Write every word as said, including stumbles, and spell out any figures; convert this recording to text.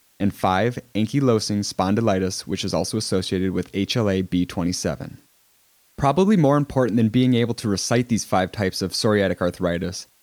and five, ankylosing spondylitis, which is also associated with H L A B twenty-seven. Probably more important than being able to recite these five types of psoriatic arthritis